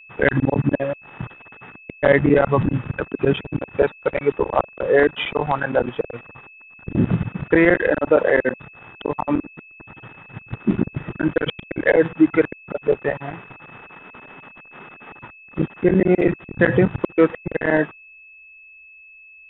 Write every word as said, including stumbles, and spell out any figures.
Add mode में ID आप अपनी एप्लीकेशन में प्रेस करेंगे तो आपका एड शो होने लग जाएगा। क्रिएट अनदर एड, तो हम इंटरेस्टिंग एड्स भी क्रिएट कर देते हैं। इसके लिए सेटिंग्स को जो थी एड